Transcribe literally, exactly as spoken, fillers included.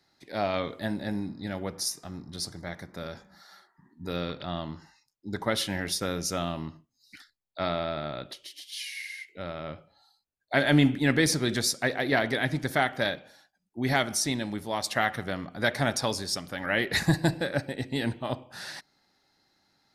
uh, and and you know what's I'm just looking back at the the um, the question here says um, uh, uh, I, I mean you know basically just I, I yeah again I think the fact that we haven't seen him, we've lost track of him, that kind of tells you something, right? You know.